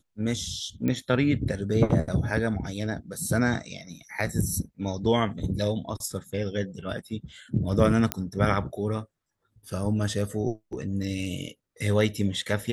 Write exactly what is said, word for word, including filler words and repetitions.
مش مش طريقة تربية أو حاجة معينة، بس أنا يعني حاسس موضوع اللي هو مؤثر فيا لغاية دلوقتي. موضوع إن أنا كنت بلعب كورة، فهم شافوا إن هوايتي مش كافية،